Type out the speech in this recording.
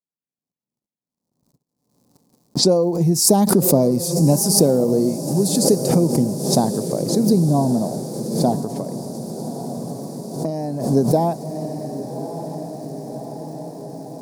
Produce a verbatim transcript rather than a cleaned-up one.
So his sacrifice necessarily was just a token sacrifice. It was a nominal sacrifice. And that that